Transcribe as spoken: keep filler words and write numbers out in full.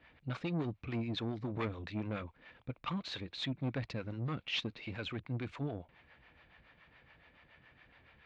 Nothing will please all the world, you know, but parts of it suit me better than much that he has written before.